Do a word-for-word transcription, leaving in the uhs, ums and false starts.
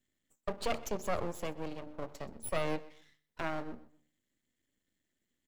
Objectives are also really important. So um,